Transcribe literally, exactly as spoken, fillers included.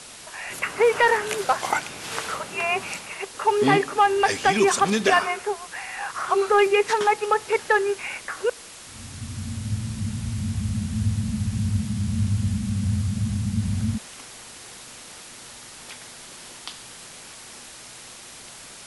달달합니다. 거기에 새콤달콤한 음? 맛까지 합치하면서 아무도 예상하지 못했던 그...